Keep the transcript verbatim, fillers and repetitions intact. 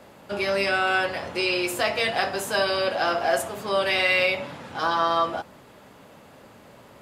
Evangelion, the second episode of Escaflowne. Um,